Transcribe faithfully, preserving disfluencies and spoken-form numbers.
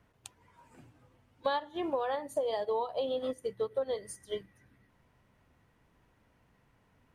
Margie Moran se graduó en el instituto en el St.